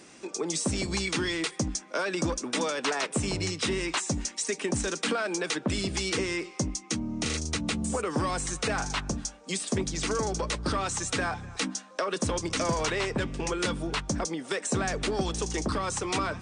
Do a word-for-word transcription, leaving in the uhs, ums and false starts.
When you see we rave, early got the word like T D Jakes. Sticking to the plan, never deviate. What a Ross is that? Used to think he's real, but across is that. Elder told me, oh, they ain't up on my level. Had me vexed like, whoa, talking cross and mad.